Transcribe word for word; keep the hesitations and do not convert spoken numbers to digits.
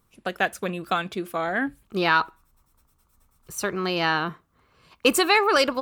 Like, that's when you've gone too far. Yeah. Certainly, uh, it's a very relatable